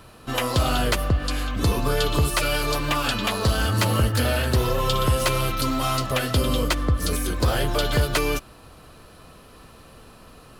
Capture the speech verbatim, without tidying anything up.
Губы кусай, ломай, малая, мой кайф. Ой, за туман пойду, засыпай по году.